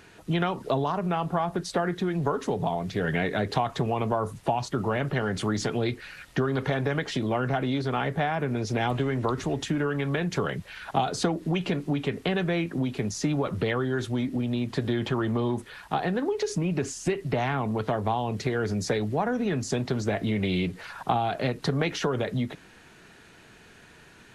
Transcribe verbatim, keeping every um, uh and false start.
You know, a lot of nonprofits started doing virtual volunteering. I, I talked to one of our foster grandparents recently. During the pandemic, she learned how to use an iPad and is now doing virtual tutoring and mentoring. Uh, so we can we can innovate. We can see what barriers we, we need to do to remove. Uh, and then we just need to sit down with our volunteers and say, what are the incentives that you need uh, and to make sure that you can